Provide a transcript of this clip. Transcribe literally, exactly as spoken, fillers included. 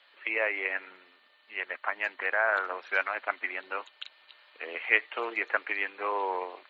y en, y en España entera los ciudadanos están pidiendo eh, gestos y están pidiendo